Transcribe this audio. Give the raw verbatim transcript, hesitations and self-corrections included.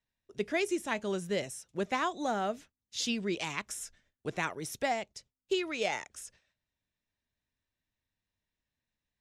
The crazy cycle is this. Without love, she reacts. Without respect, he reacts.